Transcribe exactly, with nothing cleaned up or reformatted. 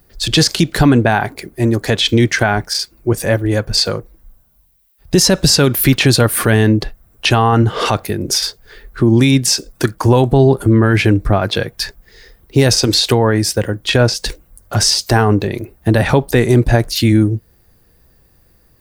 So just keep coming back and you'll catch new tracks with every episode. This episode features our friend John Huckins, who leads the Global Immersion Project. He has some stories that are just astounding, and I hope they impact you